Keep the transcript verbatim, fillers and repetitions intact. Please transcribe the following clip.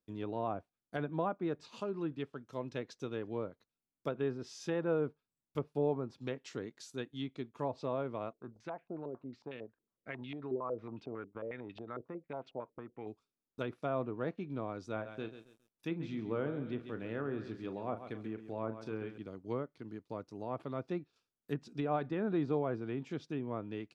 in your life. And it might be a totally different context to their work, but there's a set of performance metrics that you could cross over exactly like he said and utilize them to advantage. And I think that's what people, they fail to recognize, that, that things you learn in different areas of your life can be applied to, you know, work can be applied to life. And I think it's, the identity is always an interesting one, Nick.